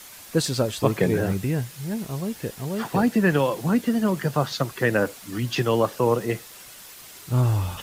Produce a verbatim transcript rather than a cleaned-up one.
This is actually Fucking a great yeah. idea. Yeah, I like it. I like why it. Why do they not? Why do they not give us some kind of regional authority? Oh,